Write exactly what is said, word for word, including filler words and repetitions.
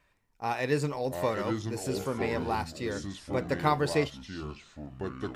Uh, it is an old photo. Uh, is an this old is for May of last year. But the conversation. Year. But the